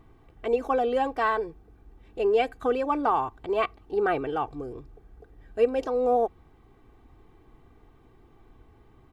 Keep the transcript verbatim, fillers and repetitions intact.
อันนี้คนละเรื่องกันอย่างเงี้ยเขาเรียกว่าหลอกอันเนี้ยอีใหม่มันหลอกมึงเฮ้ยไม่ต้องโง่